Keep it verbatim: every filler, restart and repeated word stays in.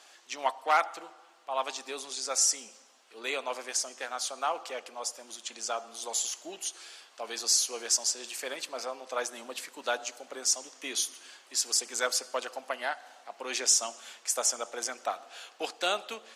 de um a quatro, a palavra de Deus nos diz assim. Eu leio a Nova Versão Internacional, que é a que nós temos utilizado nos nossos cultos. Talvez a sua versão seja diferente, mas ela não traz nenhuma dificuldade de compreensão do texto. E se você quiser, você pode acompanhar a projeção que está sendo apresentada. Portanto,